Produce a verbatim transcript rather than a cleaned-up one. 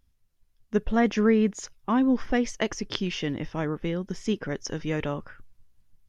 The pledge reads, I will face execution if I reveal the secrets of Yodok.